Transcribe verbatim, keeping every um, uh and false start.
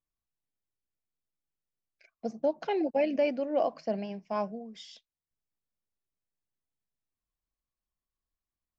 بس اتوقع الموبايل ده يضره اكتر، ما ينفعهوش.